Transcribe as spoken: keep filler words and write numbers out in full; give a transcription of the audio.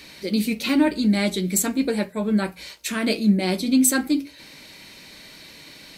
And if you cannot imagine, because some people have problem like trying to imagining something,